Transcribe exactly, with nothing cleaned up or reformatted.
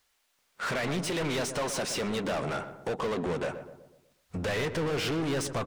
Хранителем я стал совсем недавно, около года. До этого жил я спокойно.